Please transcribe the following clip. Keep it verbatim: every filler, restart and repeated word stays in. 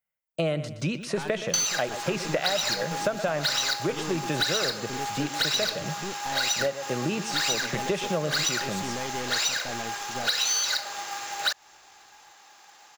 and deep suspicion. I hasten to add here, sometimes richly deserved deep suspicion, that elites for traditional institutions